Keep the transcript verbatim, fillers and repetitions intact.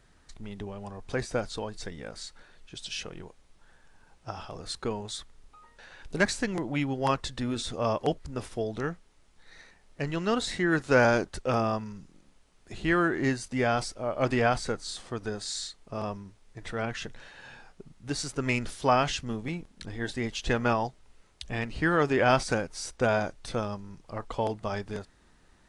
I mean, do I want to replace that? So I'd say yes, just to show you uh, how this goes. The next thing we will want to do is uh, open the folder, and you'll notice here that um, here is the as uh, are the assets for this um, interaction. This is the main Flash movie. Here's the H T M L, and here are the assets that um, are called by this